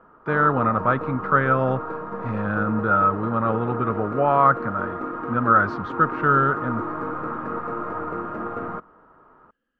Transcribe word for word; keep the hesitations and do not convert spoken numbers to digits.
there, went on a biking trail, and uh, we went on a little bit of a walk, and I memorized some scripture, and